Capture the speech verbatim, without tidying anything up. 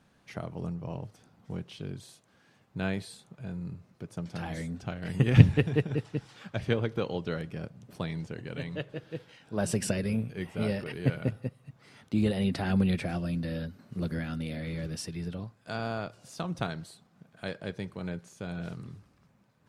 travel involved, which is nice and but sometimes tiring. Tiring. Yeah. I feel like the older I get, planes are getting less exciting. Exactly. Yeah. yeah. Do you get any time when you're traveling to look around the area or the cities at all? Uh, sometimes. I, I think when it's um,